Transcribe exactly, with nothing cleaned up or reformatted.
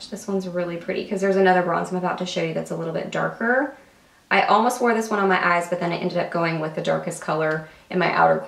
This one's really pretty because there's another bronze I'm about to show you that's a little bit darker. I almost wore this one on my eyes, but then I ended up going with the darkest color in my outer